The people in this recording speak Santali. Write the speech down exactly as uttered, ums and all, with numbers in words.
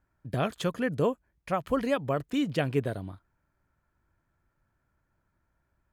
ᱰᱟᱨᱠ ᱪᱚᱠᱞᱮᱴ ᱫᱚ ᱴᱨᱟᱯᱷᱚᱞ ᱨᱮᱭᱟᱜ ᱵᱟᱹᱲᱛᱤᱭ ᱡᱟᱸᱜᱮ ᱫᱟᱨᱟᱢᱟ ᱾